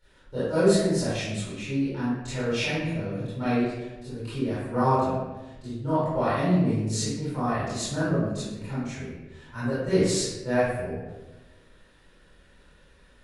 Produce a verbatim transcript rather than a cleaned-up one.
that those concessions which he and Teroshenko had made to the Kiev Rada did not by any means signify a dismemberment of the country, and that this, therefore,